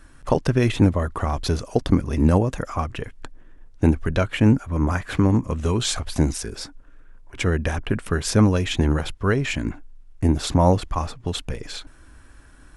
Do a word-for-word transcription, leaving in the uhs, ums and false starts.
Cultivation of our crops is ultimately no other object than the production of a maximum of those substances which are adapted for assimilation and respiration in the smallest possible space.